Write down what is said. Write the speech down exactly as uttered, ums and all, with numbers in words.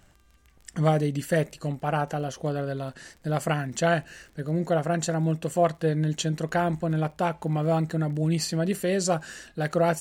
aveva dei difetti comparata alla squadra della, della Francia, eh? perché comunque la Francia era molto forte nel centrocampo, nell'attacco, ma aveva anche una buonissima difesa. La Croazia